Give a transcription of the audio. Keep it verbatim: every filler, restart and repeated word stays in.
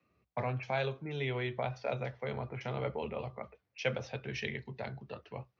Parancsfájlok milliói pásztázzák folyamatosan a weboldalakat, sebezhetőségek után kutatva.